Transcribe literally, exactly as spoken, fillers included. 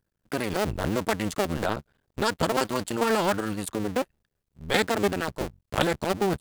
కానీ ఇలా నన్ను పట్టించుకోకుండా నా తర్వాత వచ్చిన వాళ్ళ ఆర్డర్లు తీసుకుంటుంటే బేకర్ మీద నాకు భలే కోపం వచ్చింది.